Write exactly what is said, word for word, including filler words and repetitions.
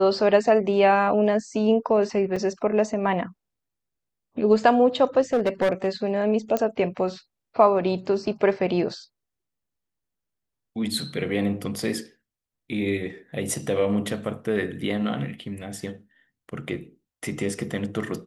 dos horas al día, unas cinco o seis veces por la semana. Me gusta mucho, pues el deporte es uno de mis pasatiempos favoritos y preferidos. Uy, súper bien. Entonces, eh, ahí se te va mucha parte del día, ¿no? En el gimnasio, porque si tienes que tener tu rutina